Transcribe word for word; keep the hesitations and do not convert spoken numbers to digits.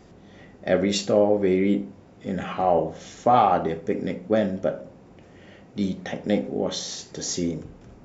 Every store varied in how far their picnic went, but the technique was the same.